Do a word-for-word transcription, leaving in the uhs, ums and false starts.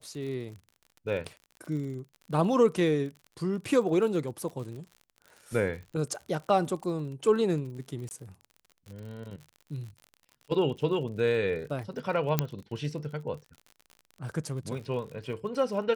혹시 네. 그 나무로 이렇게 불 피워보고 이런 적이 없었거든요. 네. 그래서 짜- 약간 조금 쫄리는 느낌이 있어요. 음. 음. 저도 저도 근데 네. 선택하라고 하면 저도 도시 선택할 것 같아요. 아, 그쵸, 그쵸. 무인 저 애초에 혼자서 한달